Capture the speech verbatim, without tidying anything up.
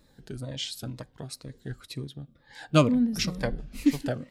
Ти знаєш, це не так просто, як я хотілося б. Добре, ну, а що в тебе? Що в тебе?